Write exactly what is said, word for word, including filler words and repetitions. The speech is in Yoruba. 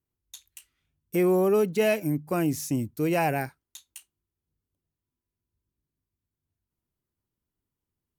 Ehoro jẹ́ nǹkan ìsìn tó yára.